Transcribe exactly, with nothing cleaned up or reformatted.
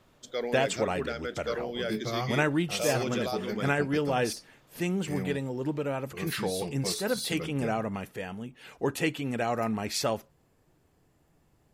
That's what I did with BetterHelp. When I reached that limit and I realized things were getting a little bit out of control, instead of taking it out on my family or taking it out on myself